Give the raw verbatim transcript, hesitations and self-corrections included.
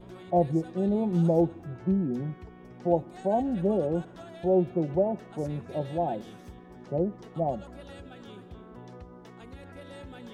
of your innermost being, for from there flows the wellsprings of life. Okay? Now,